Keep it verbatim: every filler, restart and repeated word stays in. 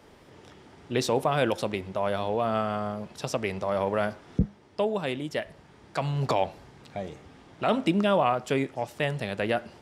你數翻去六十年代又好啊，七十年代又好咧，都係呢隻金鋼。係嗱，咁點解話最 authentic 嘅第一？